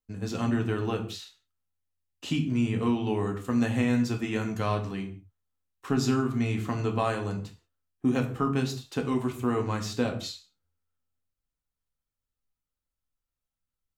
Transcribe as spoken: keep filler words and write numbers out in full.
is under their lips. Keep me, O Lord, from the hands of the ungodly. Preserve me from the violent, who have purposed to overthrow my steps.